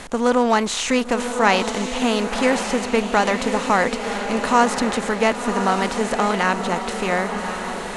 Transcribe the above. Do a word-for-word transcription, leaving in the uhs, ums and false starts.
The little one's shriek of fright and pain pierced his big brother to the heart and caused him to forget for the moment his own abject fear.